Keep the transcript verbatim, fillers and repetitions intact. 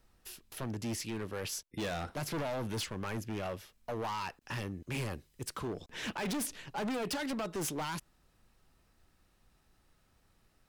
f- from the D C universe. Yeah. That's what all of this reminds me of a lot. And man, it's cool. I just, I mean, I talked about this last